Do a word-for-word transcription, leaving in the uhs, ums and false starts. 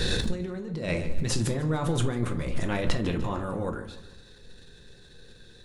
Later in the day, Missus Van Raffles rang for me, and I attended upon her orders.